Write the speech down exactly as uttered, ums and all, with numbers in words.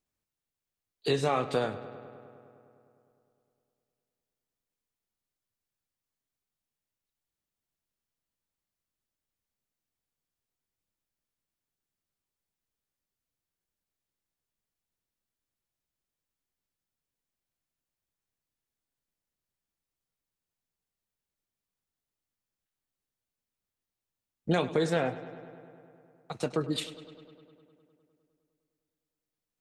Exato, é. Não, pois é. Até porque, tipo,